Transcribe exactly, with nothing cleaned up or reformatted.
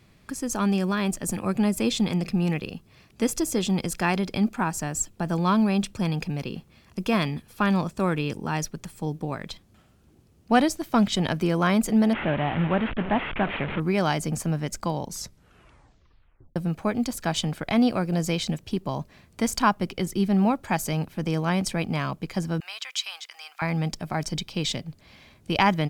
focuses on the Alliance as an organization in the community. This decision is guided in process by the Long Range Planning Committee. Again, final authority lies with the full board. What is the function of the Alliance in Minnesota, and what is the best structure for realizing some of its goals? Of important discussion for any organization of people, this topic is even more pressing for the Alliance right now because of a major change in the environment of arts education, the advent